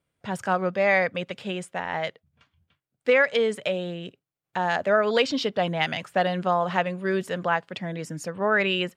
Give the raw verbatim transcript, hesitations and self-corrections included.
Pascal Robert made the case that there is a uh, there are relationship dynamics that involve having roots in Black fraternities and sororities